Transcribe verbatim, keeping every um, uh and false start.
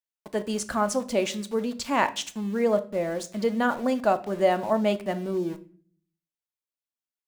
that these consultations were detached from real affairs and did not link up with them or make them move.